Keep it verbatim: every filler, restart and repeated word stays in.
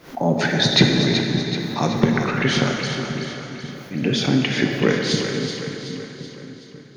Obvious theory has been criticized in the scientific press.